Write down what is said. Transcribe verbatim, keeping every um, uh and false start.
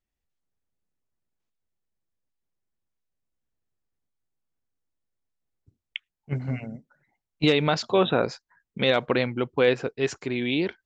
Ujú. Y hay más cosas. Mira, por ejemplo, puedes escribir